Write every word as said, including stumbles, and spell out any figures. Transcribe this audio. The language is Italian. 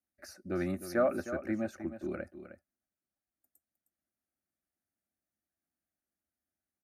dove iniziò le sue prime sculture.